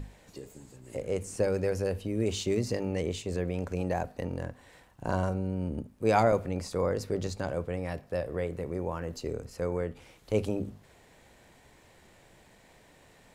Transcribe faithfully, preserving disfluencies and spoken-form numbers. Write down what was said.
It's so there's a few issues, and the issues are being cleaned up, and uh, um, we are opening stores. We're just not opening at the rate that we wanted to. So we're taking